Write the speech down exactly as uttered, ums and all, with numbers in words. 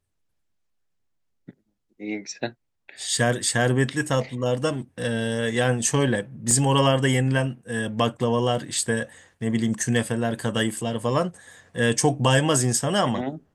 İyi, güzel. Şer, şerbetli tatlılardan e, yani şöyle bizim oralarda yenilen e, baklavalar işte ne bileyim künefeler, kadayıflar falan e, çok baymaz insanı Hı ama hı.